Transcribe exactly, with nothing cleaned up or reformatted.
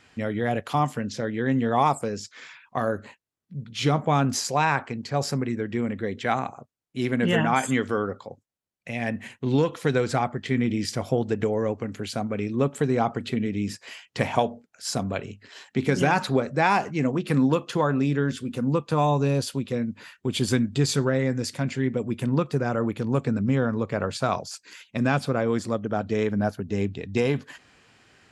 you know, you're at a conference or you're in your office, or jump on Slack and tell somebody they're doing a great job, even if yes. they're not in your vertical. And look for those opportunities to hold the door open for somebody. Look for the opportunities to help somebody, because yeah. that's what that, you know, we can look to our leaders. We can look to all this, we can, which is in disarray in this country, but we can look to that, or we can look in the mirror and look at ourselves. And that's what I always loved about Dave. And that's what Dave did. Dave